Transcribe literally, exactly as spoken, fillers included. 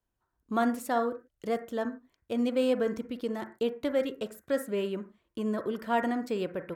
മന്ദ്സൗർ, രത്ലം എന്നിവയെ ബന്ധിപ്പിക്കുന്ന എട്ട് വരി എക്സ്പ്രസ് വേയും ഇന്ന് ഉദ്ഘാടനം ചെയ്യപ്പെട്ടു.